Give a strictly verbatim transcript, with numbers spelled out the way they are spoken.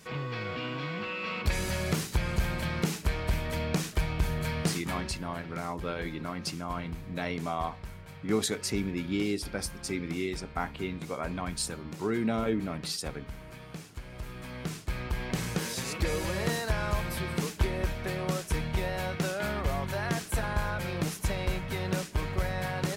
Your ninety-nine Ronaldo, your ninety-nine Neymar. You've also got Team of the Years. The best of the Team of the Years are back in. You've got that ninety-seven Bruno, ninety-seven. She's going out to forget they were together. All that time he was taking up for granted.